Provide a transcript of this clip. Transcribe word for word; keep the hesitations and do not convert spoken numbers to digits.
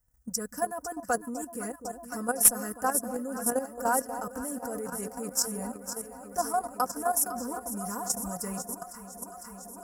जखन अपन पत्नी के हमर सहायता बिनु घरक काज अपने करैत देखैत छियनि तऽ हम अपना सँ बहुत निराश भऽ जाइत